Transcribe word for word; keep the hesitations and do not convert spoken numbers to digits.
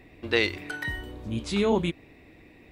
で、日曜日。